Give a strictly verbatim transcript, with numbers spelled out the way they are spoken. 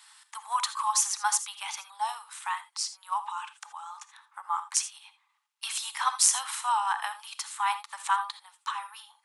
The watercourses must be getting low, friend, in your part of the world, remarked he, if ye come so far only to find the fountain of Pyrene.